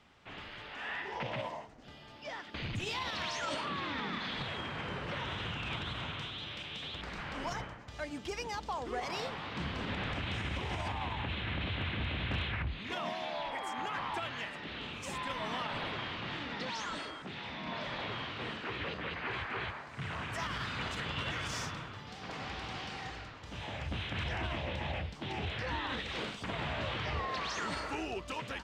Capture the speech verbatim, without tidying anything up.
What? Are you giving up already? No! It's not done yet! He's still alive! You fool! Don't take